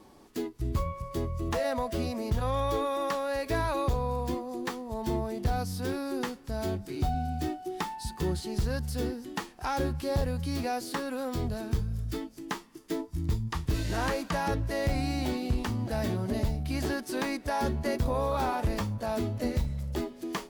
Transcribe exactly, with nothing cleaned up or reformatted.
でも君の笑顔を思い出すたび少しずつ歩ける気がするんだ。泣いたっていいんだよね。傷ついたって壊れたって